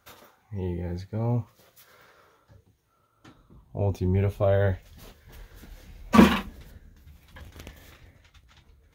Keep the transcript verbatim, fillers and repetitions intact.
There you guys go. Old humidifier.